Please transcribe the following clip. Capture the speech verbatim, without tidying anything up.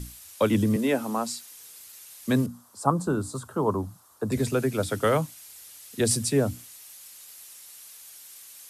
og eliminere Hamas. Men samtidig så skriver du, at det kan slet ikke lade sig gøre. Jeg citerer,